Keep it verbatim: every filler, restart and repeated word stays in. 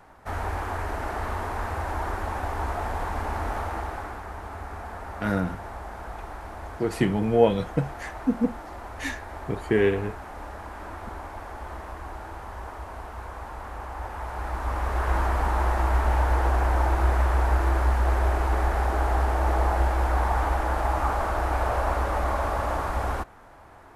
อ่าตัวสีม่วงๆโอเค